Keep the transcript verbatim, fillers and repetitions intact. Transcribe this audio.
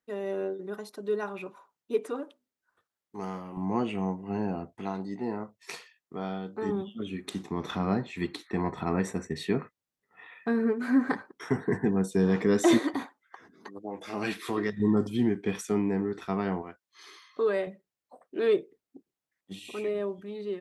Heu, le reste de l'argent. Et toi? Bah, moi, j'ai en vrai, heu, plein d'idées, hein. Bah, déjà, Mmh. je quitte mon travail, je vais quitter mon travail, ça, c'est sûr. Mmh mh. Bah, c'est la classique. On travaille pour gagner notre vie, mais personne n'aime le travail, en vrai. Ouais, oui, on Je est obligé.